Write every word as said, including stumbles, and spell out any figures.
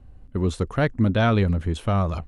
It was the cracked medallion of his father.